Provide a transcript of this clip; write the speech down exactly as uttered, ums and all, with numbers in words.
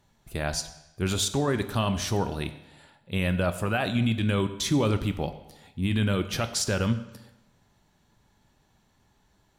Cast. There's a story to come shortly, and uh, for that you need to know two other people. You need to know Chuck Stedham